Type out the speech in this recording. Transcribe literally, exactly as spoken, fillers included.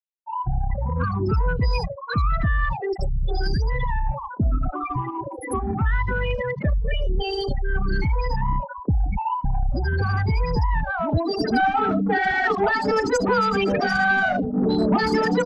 Why don't you pull me close? Why don't you